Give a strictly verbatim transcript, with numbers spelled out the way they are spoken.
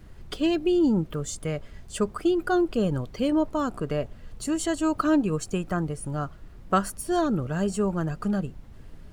警備員として食品関係のテーマパークで駐車場管理をしていたんですが、バスツアーの来場がなくなり、